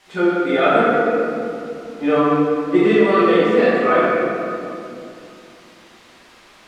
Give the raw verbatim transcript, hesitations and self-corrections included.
took the other, you know, it didn't really make sense, right?